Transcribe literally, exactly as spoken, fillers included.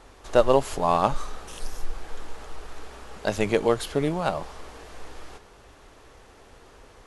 that little flaw, I think it works pretty well.